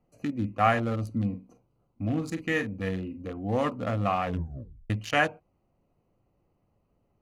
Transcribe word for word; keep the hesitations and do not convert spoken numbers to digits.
di Tyler Smith, musiche dei The Word Alive, eccetto